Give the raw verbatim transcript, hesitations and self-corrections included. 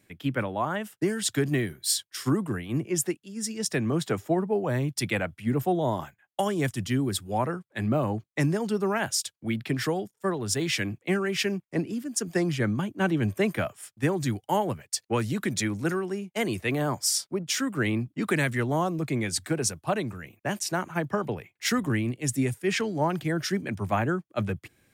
To keep it alive, there's good news. TruGreen is the easiest and most affordable way to get a beautiful lawn. All you have to do is water and mow, and they'll do the rest. Weed control, fertilization, aeration, and even some things you might not even think of. They'll do all of it, while you can do literally anything else. With TruGreen, you can have your lawn looking as good as a putting green. That's not hyperbole. TruGreen is the official lawn care treatment provider of the